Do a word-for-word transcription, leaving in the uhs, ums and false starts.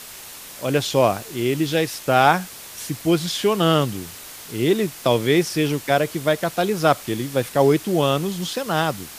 Olha só, ele já está se posicionando. Ele talvez seja o cara que vai catalisar, porque ele vai ficar oito anos no Senado.